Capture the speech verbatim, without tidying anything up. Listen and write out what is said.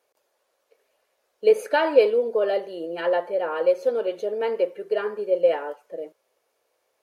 Le scaglie lungo la linea laterale sono leggermente più grandi delle altre.